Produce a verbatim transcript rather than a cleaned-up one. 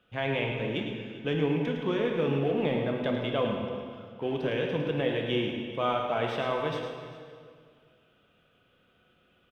hai nghìn tỷ, lợi nhuận trước thuế gần bốn nghìn năm trăm tỷ đồng. Cụ thể thông tin này là gì và tại sao